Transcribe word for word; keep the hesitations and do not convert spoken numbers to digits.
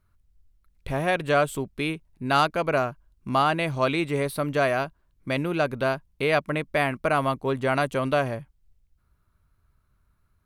ਠਹਿਰ ਜਾ ਸੂਪੀ, ਨਾ ਘਬਰਾ, ਮਾਂ ਨੇ ਹੌਲੀ ਜਿਹੇ ਸਮਝਾਇਆ, ਮੈਨੂੰ ਲੱਗਦਾ ਇਹ ਆਪਣੇ ਭੈਣ ਭਰਾਵਾਂ ਕੋਲ ਜਾਣਾ ਚਾਹੁੰਦਾ ਹੈ।